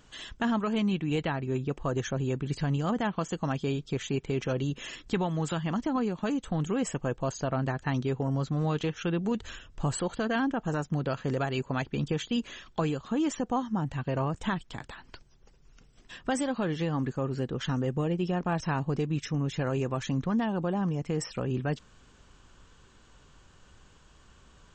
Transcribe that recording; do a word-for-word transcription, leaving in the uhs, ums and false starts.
به همراه نیروی دریایی پادشاهی بریتانیا به درخواست کمک یک کشتی تجاری که با مزاحمت قایق‌های تندرو سپاه پاسداران در تنگه هرمز مواجه شده بود پاسخ دادند و پس از مداخله برای کمک به این کشتی قایق‌های سپاه منطقه را ترک کردند. وزیر خارجه آمریکا روز دوشنبه بار دیگر بر تعهد بیچون و چرای واشنگتن در قبال امنیت اسرائیل و